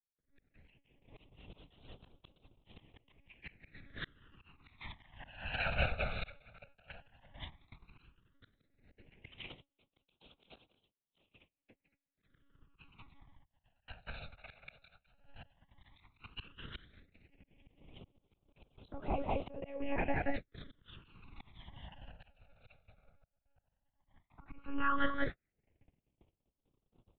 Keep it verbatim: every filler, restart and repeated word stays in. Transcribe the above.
Okay, so there we have it. Okay, so now let's